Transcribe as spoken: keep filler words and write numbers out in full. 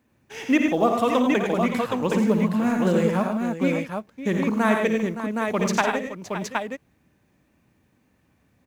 นี่ผมว่าเขาต้องเป็นคนที่เขาต้องรสนิยมมากเลยครับเลยครับเห็นคุณนายเป็นเห็นคุณนายคนใช้ได้คนใช้ได้